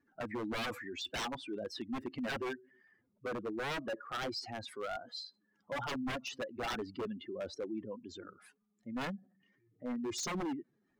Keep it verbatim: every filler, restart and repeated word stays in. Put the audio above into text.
of your love for your spouse or that significant other, but of the love that Christ has for us. Oh, how much that God has given to us that we don't deserve. Amen? And there's so many